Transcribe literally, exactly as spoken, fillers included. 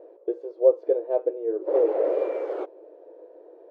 This is what's gonna happen to your pig.